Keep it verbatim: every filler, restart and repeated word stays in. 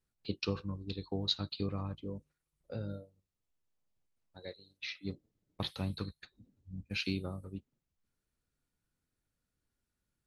che giorno vedere cosa, a che orario, eh, magari sceglievo un appartamento che più mi piaceva, capito?